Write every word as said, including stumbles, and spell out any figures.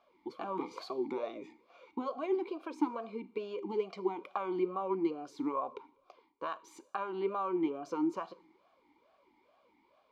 Oh, books all day. Well, we're looking for someone who'd be willing to work early mornings, Rob. That's early mornings on Saturday.